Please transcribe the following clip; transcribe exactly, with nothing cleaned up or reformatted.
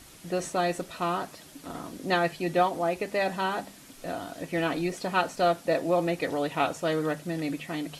this size of pot. Um, now, if you don't like it that hot, uh, if you're not used to hot stuff, that will make it really hot. So I would recommend maybe trying to